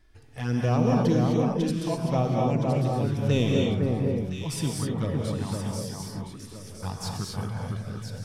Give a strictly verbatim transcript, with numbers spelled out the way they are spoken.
And uh, I want to uh, just talk about one particular thing. We'll see where it goes. Not scripted.